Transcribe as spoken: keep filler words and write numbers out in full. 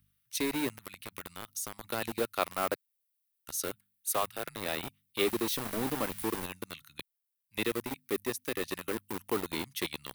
ചേരി എന്ന് വിളിക്കപ്പെടുന്ന സമകാലിക കർണാടക സാധാരണയായി ഏകദേശം മൂന്ന് മണിക്കൂർ നീണ്ടു നിൽക്കുകയും നിരവധി വ്യത്യസ്ത രചനകൾ ഉൾക്കൊള്ളുകയും ചെയ്യുന്നു.